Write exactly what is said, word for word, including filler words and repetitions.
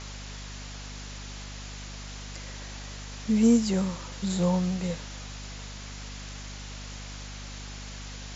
видео зомби